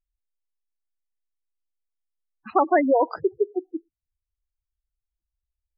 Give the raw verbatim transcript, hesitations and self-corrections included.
Ama yok.